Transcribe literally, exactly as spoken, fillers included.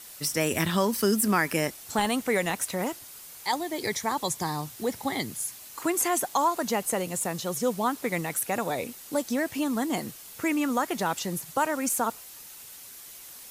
Thursday at Whole Foods Market. Planning for your next trip? Elevate your travel style with Quince. Quince has all the jet-setting essentials you'll want for your next getaway, like European linen, premium luggage options, buttery soft